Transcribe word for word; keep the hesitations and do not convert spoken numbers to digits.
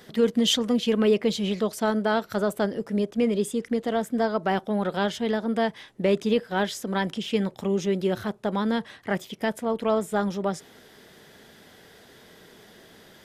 төртінші жылдың жиырма екінші желтоқсанындағы Қазақстан үкіметі мен Ресей үкіметі арасындағы Байқоңыр ғарыш айлағында бәйтерек ғарыш зымыран кешенін құру жөніндегі хаттаманы ратификациялау туралы заң жобасы